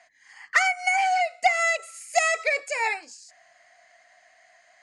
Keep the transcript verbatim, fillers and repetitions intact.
Another dog secretary!